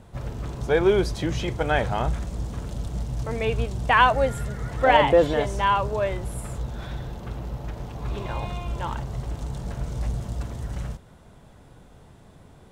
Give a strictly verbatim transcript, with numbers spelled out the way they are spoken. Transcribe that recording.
So they lose two sheep a night, huh? Or maybe that was fresh and that was, you know, not.